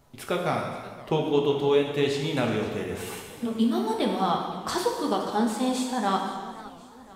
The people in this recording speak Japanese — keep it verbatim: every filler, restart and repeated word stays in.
いつかかん登校と登園停止になる予定です。今までは家族が感染したら